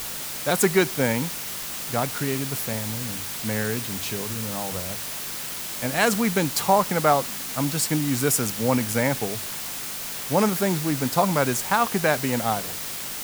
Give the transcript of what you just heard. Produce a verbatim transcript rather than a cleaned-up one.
That's a good thing. God created the family and marriage and children and all that. And as we've been talking about, I'm just going to use this as one example. One of the things we've been talking about is how could that be an idol?